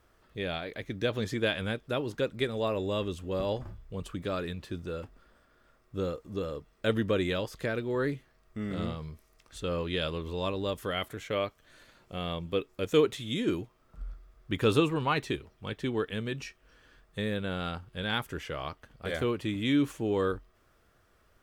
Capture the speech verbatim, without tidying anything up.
Yeah, I, I could definitely see that, and that, that was got, getting a lot of love as well once we got into the the the everybody else category. Mm-hmm. Um, so yeah, there was a lot of love for Aftershock. Um, but I throw it to you because those were my two. My two were Image and uh, and Aftershock. I yeah. throw it to you for